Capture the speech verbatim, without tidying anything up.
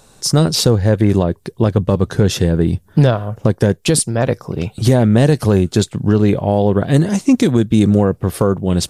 it's not so heavy like like a Bubba Kush heavy. No, like that. Just medically. Yeah, medically, just really all around. And I think it would be a more preferred one,